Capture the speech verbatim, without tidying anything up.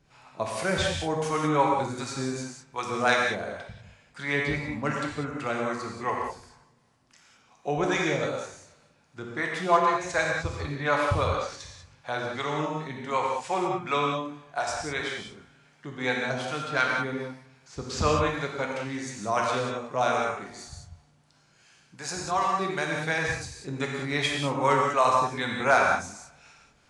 A fresh portfolio of businesses was arrived at, creating multiple drivers of growth. Over the years, the patriotic sense of India First has grown into a full-blown aspiration to be a national champion, subserving the country's larger priorities. This is not only manifest in the creation of world-class Indian brands,